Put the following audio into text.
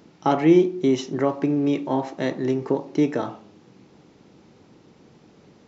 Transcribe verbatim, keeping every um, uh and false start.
Ari IS dropping Me off At Lengkok Tiga